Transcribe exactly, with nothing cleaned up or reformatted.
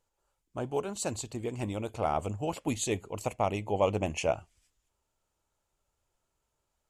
Mae bod yn sensitif i anghenion y claf yn hollbwysig wrth ddarparu gofal dementia.